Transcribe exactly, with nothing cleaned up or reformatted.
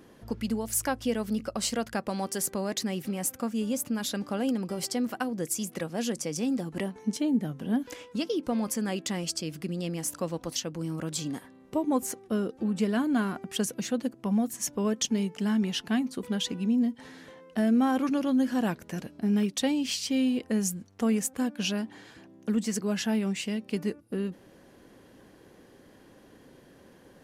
Kupidłowska, kierownik Ośrodka Pomocy Społecznej w Miastkowie, jest naszym kolejnym gościem w audycji Zdrowe Życie. Dzień dobry. Dzień dobry. Jakiej pomocy najczęściej w gminie Miastkowo potrzebują rodziny? Pomoc y, udzielana przez Ośrodek Pomocy Społecznej dla mieszkańców naszej gminy y, ma różnorodny charakter. Najczęściej y, to jest tak, że ludzie zgłaszają się, kiedy y,